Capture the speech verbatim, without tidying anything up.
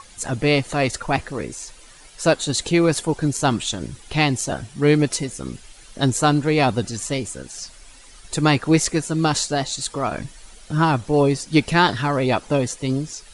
are barefaced quackeries, such as cures for consumption, cancer, rheumatism, and sundry other diseases. To make whiskers and mustaches grow. Ah, boys, you can't hurry up those things.